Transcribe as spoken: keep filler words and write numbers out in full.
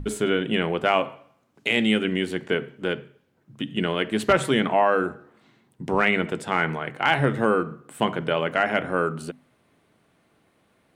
just that, you know, without any other music that, that, you know, like, especially in our brain at the time, like, I had heard Funkadelic, I had heard